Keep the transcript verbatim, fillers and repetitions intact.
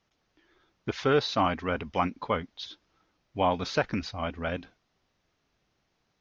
The first side read blank quotes, while the second side read: